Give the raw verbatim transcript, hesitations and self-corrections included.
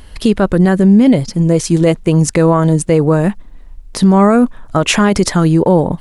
keep up another minute unless you let things go on as they were. Tomorrow, I'll try to tell you all.